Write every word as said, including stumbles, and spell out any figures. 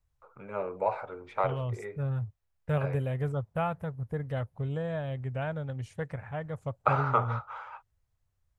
عندنا البحر مش عارف خلاص ايه. تمام. تاخد اي. الأجازة بتاعتك وترجع الكلية. يا جدعان أنا مش فاكر حاجة، فكروني بقى.